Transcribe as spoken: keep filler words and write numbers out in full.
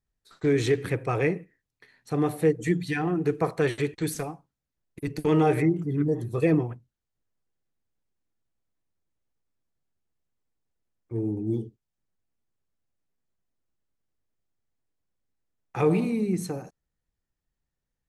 ce que j'ai préparé. Ça m'a fait du bien de partager tout ça. Et ton avis, il m'aide vraiment. Oui. Ah oui, ça,